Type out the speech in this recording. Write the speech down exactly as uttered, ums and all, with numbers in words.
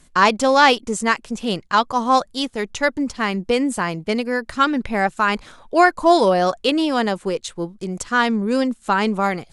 iDelight does not contain alcohol, ether, turpentine, benzine, vinegar, common paraffine, or coal oil, any one of which will in time ruin fine varnish.